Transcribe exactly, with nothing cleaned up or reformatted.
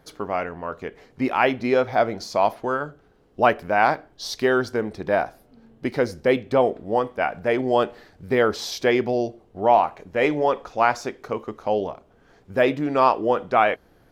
provider market. The idea of having software like that scares them to death because they don't want that. They want their stable rock. They want classic Coca-Cola. They do not want Diet